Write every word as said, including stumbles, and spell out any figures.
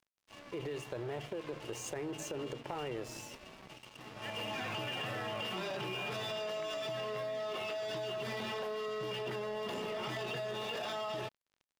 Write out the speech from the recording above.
It is the method of the saints and the pious.